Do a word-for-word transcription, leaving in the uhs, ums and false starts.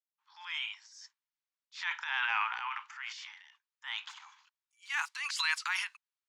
Please. Check that out. I would appreciate it. Thank you. Yeah, thanks, Lance. I had